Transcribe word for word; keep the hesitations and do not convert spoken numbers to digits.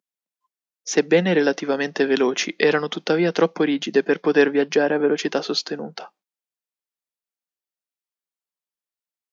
Sebbene relativamente veloci, erano tuttavia troppo rigide per poter viaggiare a velocità sostenuta.